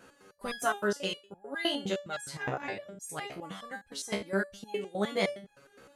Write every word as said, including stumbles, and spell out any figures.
Quince offers a range of must-have items like one hundred percent European linen,